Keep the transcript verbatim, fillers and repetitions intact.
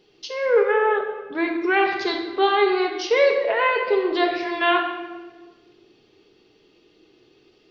She regretted buying a cheap air conditioner.